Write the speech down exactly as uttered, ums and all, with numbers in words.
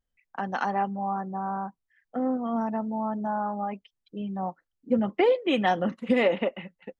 あの、アラモアナうん、アラモアナ、ワイキキの、でも便利なので